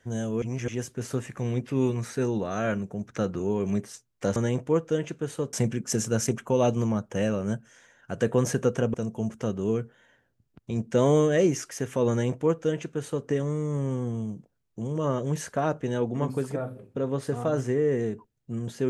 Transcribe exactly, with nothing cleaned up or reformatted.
né? Hoje em dia as pessoas ficam muito no celular, no computador, muito tá, é importante a pessoa sempre que você está sempre colado numa tela, né? Até quando você está trabalhando no computador. Então é isso que você falou, né? É importante a pessoa ter um uma, um escape, né? Um Alguma coisa escape. para você Aham. fazer no seu